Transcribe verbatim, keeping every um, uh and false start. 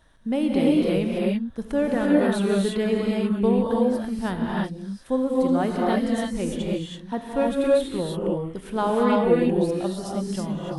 Mayday came, the third anniversary of the day when Rimbaud and his companions, full of delighted anticipation, had first explored the flowery borders of the Saint John.